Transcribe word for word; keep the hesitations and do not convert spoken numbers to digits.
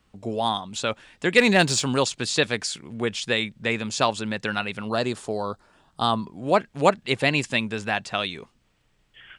Guam. So they're getting down to some real specifics, which they, they themselves admit they're not even ready for. Um, what, what, if anything, does that tell you?